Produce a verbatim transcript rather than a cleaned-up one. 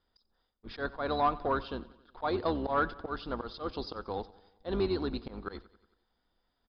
We share quite a long portion, quite a large portion of our social circles, and immediately became great